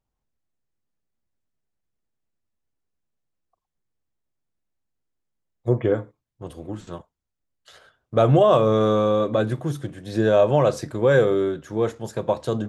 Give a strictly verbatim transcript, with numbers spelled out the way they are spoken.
Ok, bon, trop cool ça. Bah moi, euh, bah du coup, ce que tu disais avant là, c'est que ouais, euh, tu vois, je pense qu'à partir du